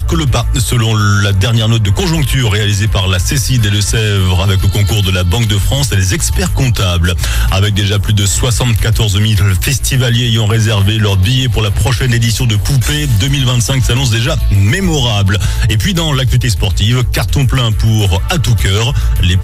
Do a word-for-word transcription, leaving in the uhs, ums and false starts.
que le pas. Selon la dernière note de conjoncture réalisée par la Cécile des Deux-Sèvres avec le concours de la Banque de France et les experts comptables. Avec déjà plus de soixante-quatorze mille festivaliers ayant réservé leur billet pour la prochaine édition de Poupée, deux mille vingt-cinq s'annonce déjà mémorable. Et puis dans l'actualité sportive, carton plein pour À tout cœur. Les